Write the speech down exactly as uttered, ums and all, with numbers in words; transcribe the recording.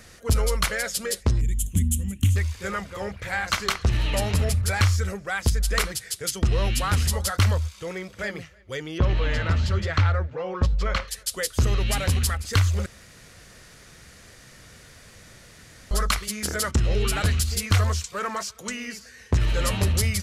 with no embarrassment. Hit it quick from a dick, then I'm gon' pass it. Phone gon' blast it, harass it daily. There's a worldwide smoke, I come on, don't even play me. Weigh me over and I'll show you how to roll a blunt. Grape soda water with my chips when for the peas and a whole lot of cheese. I'ma spread on my squeeze, then I'ma wheeze.